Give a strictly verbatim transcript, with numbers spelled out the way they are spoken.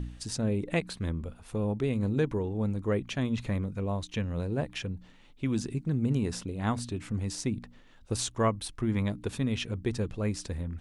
to say ex-member for being a Liberal when the great change came at the last general election, he was ignominiously ousted from his seat, the scrubs proving at the finish a bitter place to him.